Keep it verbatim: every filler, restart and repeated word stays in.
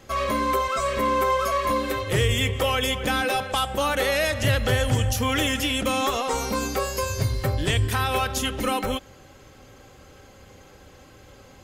एई कली काल पापरे जेबे उछुली जीव लेखा अछि प्रभु